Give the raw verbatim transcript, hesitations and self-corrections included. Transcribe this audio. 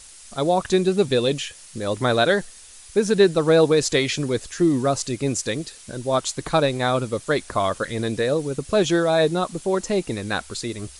I walked into the village, mailed my letter, visited the railway station with true rustic instinct, and watched the cutting out of a freight car for Annandale with a pleasure I had not before taken in that proceeding.